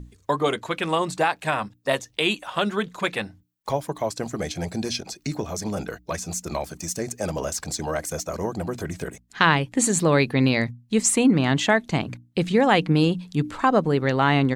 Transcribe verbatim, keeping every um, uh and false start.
or go to quicken loans dot com. That's eight hundred Quicken. Call for cost information and conditions. Equal Housing Lender. Licensed in all fifty states. N M L S Consumer Access dot org, number thirty thirty. Hi, this is Lori Grenier. You've seen me on Shark Tank. If you're like me, you probably rely on your